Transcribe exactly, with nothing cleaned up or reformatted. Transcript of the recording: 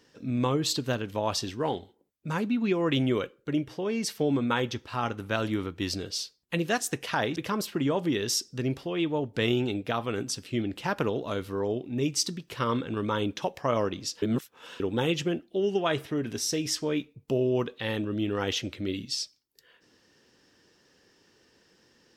most of that advice is wrong. Maybe we already knew it, but employees form a major part of the value of a business. And if that's the case, it becomes pretty obvious that employee well-being and governance of human capital overall needs to become and remain top priorities in middle management all the way through to the C-suite, board and remuneration committees.